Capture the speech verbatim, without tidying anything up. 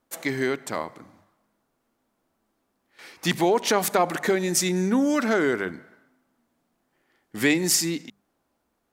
gehört haben. Die Botschaft aber können sie nur hören, wenn sie